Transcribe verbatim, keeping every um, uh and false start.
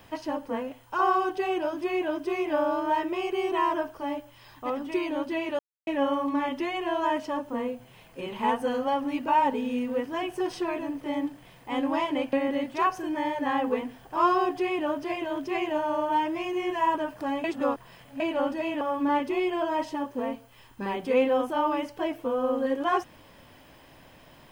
I shall play. Oh, dreidel, dreidel, dreidel, I made it out of clay. Oh, dreidel, dreidel, dreidel, my dreidel I shall play. It has a lovely body with legs so short and thin, and when it good it drops and then I win. Oh, dreidel, dreidel, dreidel, I made it out of clay. Dreidel, dreidel, my dreidel I shall play. My dreidel's always playful, it loves